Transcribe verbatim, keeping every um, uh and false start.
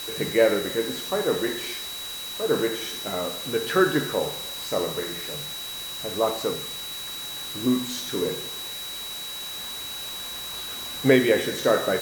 together because it's quite a rich, quite a rich uh, liturgical celebration. It has lots of roots to it. Maybe I should start by